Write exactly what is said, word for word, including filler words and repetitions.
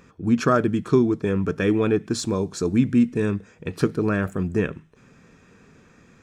We tried to be cool with them, but they wanted the smoke, so we beat them and took the land from them.